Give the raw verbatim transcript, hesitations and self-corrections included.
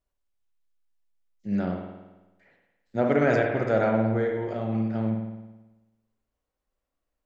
No. No, pero me hace acordar a un juego, a un, a un...